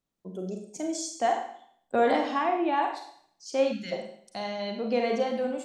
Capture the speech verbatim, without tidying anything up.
Gittim işte. Böyle her yer şeydi, eee, bu Geleceğe Dönüş